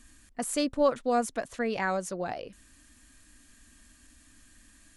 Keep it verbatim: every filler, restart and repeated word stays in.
A seaport was but three hours away.